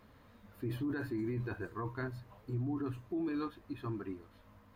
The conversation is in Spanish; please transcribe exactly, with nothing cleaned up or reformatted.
Fisuras y grietas de rocas, y muros húmedos y sombríos.